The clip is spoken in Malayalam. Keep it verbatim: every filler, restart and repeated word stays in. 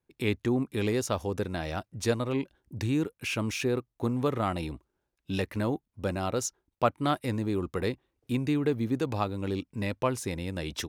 ഏറ്റവും ഇളയ സഹോദരനായ ജനറൽ ധീർ ഷംഷേർ കുൻവർ റാണയും ലഖ്നൗ, ബനാറസ്, പട്ന എന്നിവയുൾപ്പെടെ ഇന്ത്യയുടെ വിവിധ ഭാഗങ്ങളിൽ നേപ്പാൾ സേനയെ നയിച്ചു.